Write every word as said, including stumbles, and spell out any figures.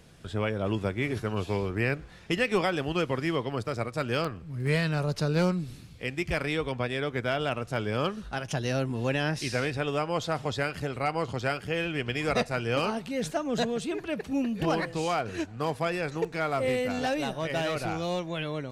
No se vaya la luz aquí, que estemos todos bien. Iñaki Ugalde, Mundo Deportivo, ¿cómo estás? Arratsaldeón. Muy bien, Arratsaldeón. Endy Carrillo, compañero, ¿qué tal? Arratsaldeón. Arratsaldeón, muy buenas. Y también saludamos a José Ángel Ramos. José Ángel, bienvenido a Arratsaldeón. Aquí estamos, como siempre, puntuales. Puntual, no fallas nunca a la cita. En la vida. La gota de sudor, bueno, bueno.